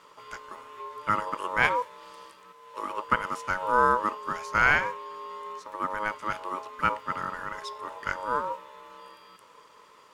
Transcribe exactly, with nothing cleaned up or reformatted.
Orang beriman, iman atas nama berpuasa, sebagaimana telah diwajibkan kepada orang-orang sebelum kamu.